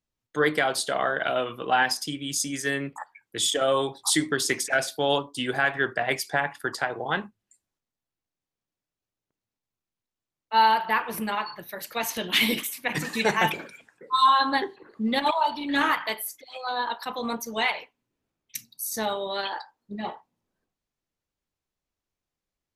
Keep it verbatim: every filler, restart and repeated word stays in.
breakout star of last T V season. The show, super successful. Do you have your bags packed for Taiwan? Uh, that was not the first question I expected you to ask. um, no, I do not. That's still uh, a couple months away. So, uh, no.